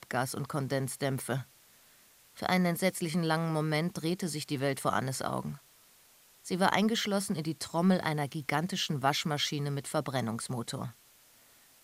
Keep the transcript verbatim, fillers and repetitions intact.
Abgas- und Kondensdämpfe. Für einen entsetzlichen langen Moment drehte sich die Welt vor Annes Augen. Sie war eingeschlossen in die Trommel einer gigantischen Waschmaschine mit Verbrennungsmotor.